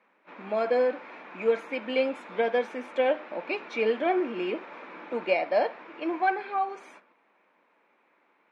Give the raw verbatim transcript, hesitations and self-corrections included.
mother, your siblings, brother, sister, okay, children live together in one house.